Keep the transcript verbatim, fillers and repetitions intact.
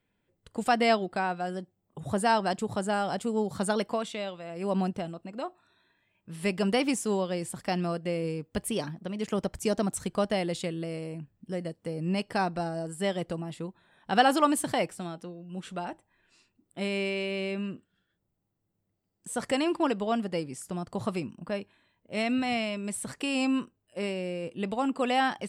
תקופה די ארוכה, ואז הוא חזר, ועד שהוא חזר, עד שהוא חזר לכושר, והיו המון טענות נגדו. וגם דייביס הוא הרי שחקן מאוד uh, פציע. תמיד יש לו את הפציעות המצחיקות האלה של, uh, לא יודעת, uh, נקע בזרת או משהו. אבל אז הוא לא משחק, זאת אומרת, הוא מושבת. Uh, שחקנים כמו לברון ודייביס, זאת אומרת, כוכבים, אוקיי? הם uh, משחקים, uh, לברון קולע